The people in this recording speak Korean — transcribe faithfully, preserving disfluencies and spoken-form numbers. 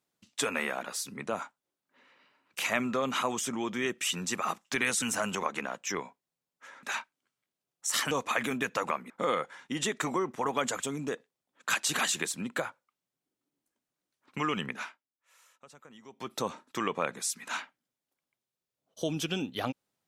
전에야 알았습니다. 캠던 하우스로드의 빈집 앞뜰에 쓴산 조각이 났죠. 산도 발견됐다고 합니다. 어, 이제 그걸 보러 갈 작정인데 같이 가시겠습니까? 물론입니다. 잠깐 이곳부터 둘러봐야겠습니다. 홈즈는 양